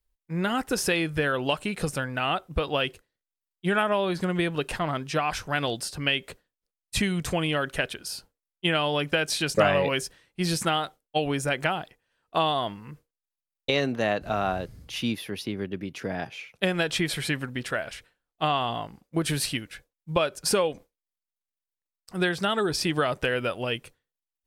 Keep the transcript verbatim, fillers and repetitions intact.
not to say they're lucky, because they're not, but like you're not always going to be able to count on Josh Reynolds to make two twenty-yard catches. You know, like that's just right. not always. He's just not always that guy. Um, and that uh, Chiefs receiver to be trash. And that Chiefs receiver to be trash, um, which was huge. But so there's not a receiver out there that like